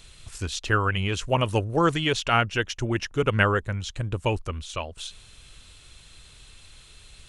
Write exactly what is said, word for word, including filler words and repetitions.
This tyranny is one of the worthiest objects to which good Americans can devote themselves.